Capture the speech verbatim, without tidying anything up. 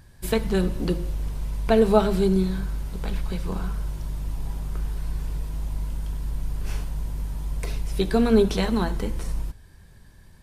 Le fait de ne pas le voir venir, de ne pas le prévoir. Ça fait comme un éclair dans la tête.